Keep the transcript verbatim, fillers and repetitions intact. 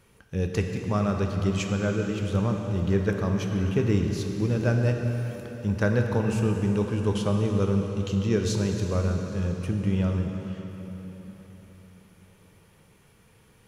E, teknik manadaki gelişmelerde de hiçbir zaman e, geride kalmış bir ülke değiliz. Bu nedenle internet konusu bin dokuz yüz doksanlı yılların ikinci yarısına itibaren e, tüm dünyanın